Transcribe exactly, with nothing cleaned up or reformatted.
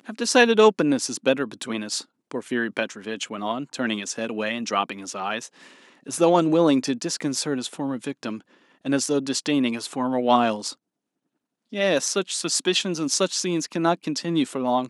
I've decided openness is better between us, Porfiri Petrovich went on, turning his head away and dropping his eyes, as though unwilling to disconcert his former victim, and as though disdaining his former wiles. Yes, such suspicions and such scenes cannot continue for long.